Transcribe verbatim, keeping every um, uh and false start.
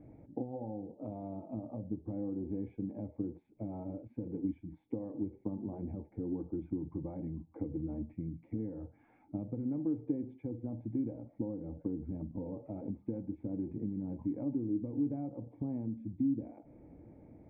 all uh, of the prioritization efforts uh, said that we should start with frontline healthcare workers who are providing COVID nineteen care. Uh, but a number of states chose not to do that. Florida, for example, uh, instead decided to immunize the elderly, but without a plan to do that.